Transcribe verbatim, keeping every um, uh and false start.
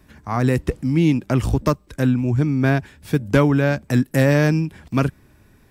على تأمين الخطط المهمة في الدولة الآن.